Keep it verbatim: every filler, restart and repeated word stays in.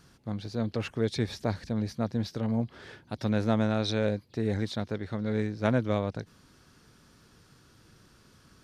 Mám přece jenom trošku větší vztah k těm listnatým stromům a to neznamená, že ty jehličnaté bychom měli zanedbávat. Tak